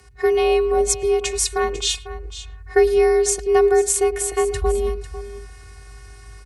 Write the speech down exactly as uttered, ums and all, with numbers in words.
Her name was Beatrice French. Her years numbered six and twenty.